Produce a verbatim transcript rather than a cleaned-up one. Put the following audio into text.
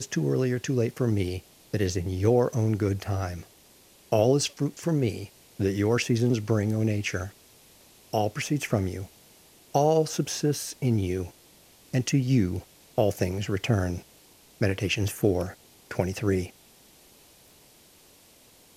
is too early or too late for me, that is in your own good time. All is fruit for me that your seasons bring, O nature. All proceeds from you. All subsists in you. And to you all things return. Meditations four twenty-three.